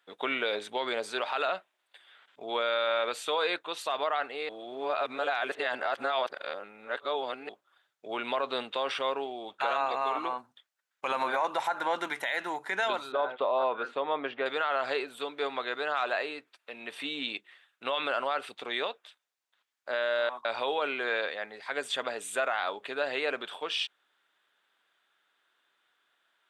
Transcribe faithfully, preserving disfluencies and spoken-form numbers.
كل اسبوع بينزلوا حلقه. وبس هو ايه القصه عباره عن ايه، وامال عائلتي يعني قعدنا نرجعوا والمرض انتشر والكلام ده اه اه كله. اه ولما بيعضوا حد برضه بيتعدوا وكده ولا بالظبط اه بس هما مش جايبين على هيئه زومبي، هما جايبينها على هيئه ان في نوع من انواع الفطريات آه اه هو اللي يعني حاجه شبه الزرع او كده، هي اللي بتخش